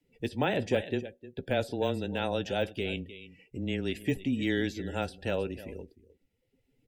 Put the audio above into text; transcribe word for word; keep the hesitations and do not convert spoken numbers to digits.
It's my objective to pass along the knowledge I've gained in nearly fifty years in the hospitality field.